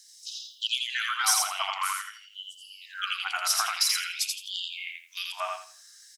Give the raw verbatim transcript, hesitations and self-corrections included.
you never know what number, you know, that's hard to see on H P V.